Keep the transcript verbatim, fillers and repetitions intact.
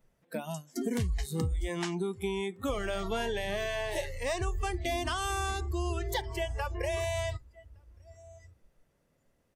రోజు ఎందుకీ గొడవలే నువ్వంటే నాకు చచ్చేంత ప్రేమ